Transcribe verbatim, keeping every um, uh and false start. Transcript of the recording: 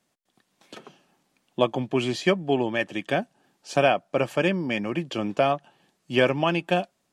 La composició volumètrica serà preferentment horitzontal i harmònica